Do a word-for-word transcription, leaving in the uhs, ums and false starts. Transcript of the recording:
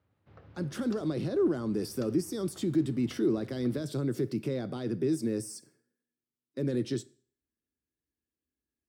I'm trying to wrap my head around this, though. This sounds too good to be true. Like, I invest one hundred fifty K, I buy the business, and then it just